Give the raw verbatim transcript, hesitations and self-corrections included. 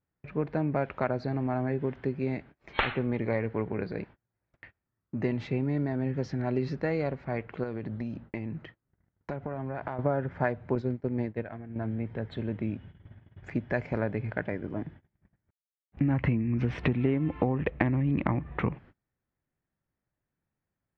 করতাম, বাট কারা যেন মারামারি করতে গিয়ে একটা মেয়ের গায়ের উপর পড়ে যায়। দেন সেই মেয়ে ম্যামের কাছে নালিশ দেয় আর ফাইট ক্লাবের দি এন্ড। তারপর আমরা আবার ফাইভ পর্যন্ত মেয়েদের আমার নাম মিতা চলে দিই ফিতা খেলা দেখে কাটাই দিলাম। Nothing, just a lame old annoying outro.